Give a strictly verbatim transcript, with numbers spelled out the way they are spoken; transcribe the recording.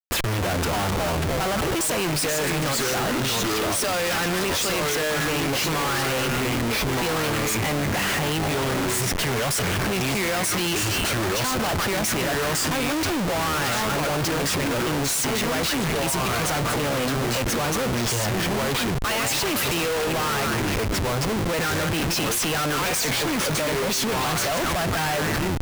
through that dialogue. I love that we say observe, not judge. So I'm literally observing my feelings and behaviours with curiosity. With curiosity, childlike curiosity. I wonder why I want to do in this situation. Is it because I'm feeling X Y Z? I actually feel like when I'm a bit tipsy, I'm actually forgetting myself. Like I